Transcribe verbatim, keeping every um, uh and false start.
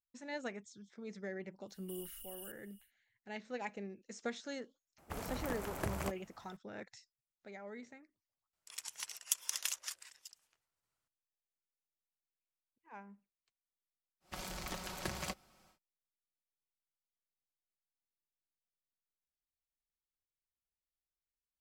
person is. Like it's for me, it's very, very difficult to move forward, and I feel like I can, especially, especially when I'm avoiding into conflict. But yeah, what were you saying? Yeah.